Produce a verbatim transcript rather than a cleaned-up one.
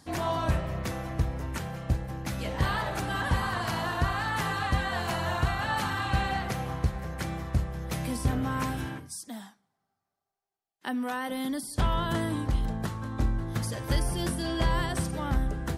I'm writing a song, so this is the last one.